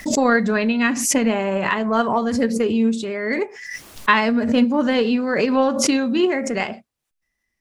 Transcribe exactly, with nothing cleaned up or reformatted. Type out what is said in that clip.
for joining us today. I love all the tips that you shared. I'm thankful that you were able to be here today.